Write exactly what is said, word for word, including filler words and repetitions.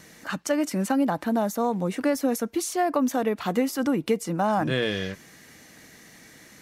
갑자기 증상이 나타나서 뭐 휴게소에서 피씨알 검사를 받을 수도 있겠지만 네.